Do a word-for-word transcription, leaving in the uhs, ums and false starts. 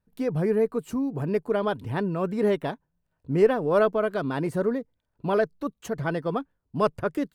के भइरहेको छु भन्ने कुरामा ध्यान नदिइरहेका मेरा वरपरका मानिसहरूले मलाई तुच्छ ठानेकोमा म थकित छु।